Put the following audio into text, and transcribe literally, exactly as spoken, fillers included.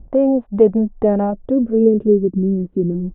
Things didn't turn out too brilliantly with me, as you know.